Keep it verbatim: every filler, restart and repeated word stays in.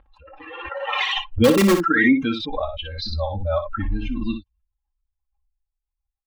Building and creating physical objects is all about pre-visualization.